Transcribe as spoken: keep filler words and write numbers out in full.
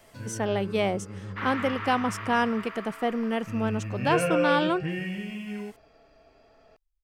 τις αλλαγές, αν τελικά μας κάνουν και καταφέρουμε να έρθουμε ο ένας κοντά στον άλλον.